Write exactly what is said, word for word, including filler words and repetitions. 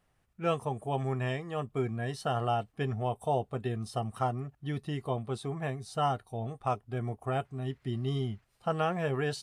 เรื่องของความหุนแหงย้อนปืนในสหรัฐเป็นหัวข้อประเด็นสำคัญอยู่ที่กองประชุมแห่งชาติของพรรคเดโมแครตในปีนี้ท่านนางแฮริส